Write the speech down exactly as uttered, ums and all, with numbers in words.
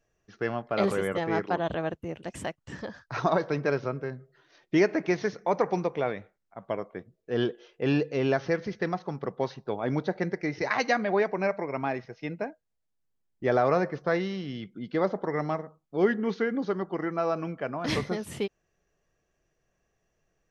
Sistema para El sistema para revertirlo. revertirlo, exacto. Ah, está interesante. Fíjate que ese es otro punto clave, aparte. El, el, el hacer sistemas con propósito. Hay mucha gente que dice, ah, ya me voy a poner a programar y se sienta. Y a la hora de que está ahí, ¿y, y qué vas a programar? Uy, no sé, no se me ocurrió nada nunca, ¿no? Entonces, Sí,